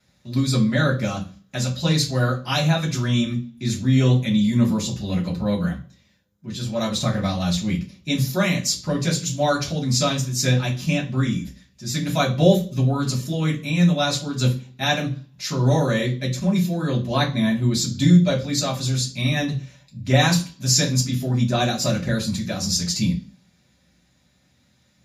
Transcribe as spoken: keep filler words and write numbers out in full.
Lose America as a place where I Have a Dream is real and a universal political program, which is what I was talking about last week. In France, protesters marched holding signs that said, "I can't breathe," to signify both the words of Floyd and the last words of Adam Traore, a twenty-four-year-old black man who was subdued by police officers and gasped the sentence before he died outside of Paris in two thousand sixteen.